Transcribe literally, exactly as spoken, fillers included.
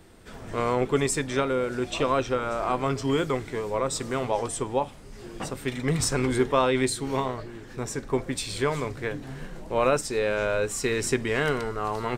Euh, on connaissait déjà le, le tirage avant de jouer, donc euh, voilà, c'est bien, on va recevoir. Ça fait du bien, ça ne nous est pas arrivé souvent dans cette compétition, donc euh, voilà, c'est euh, bien. On a, on a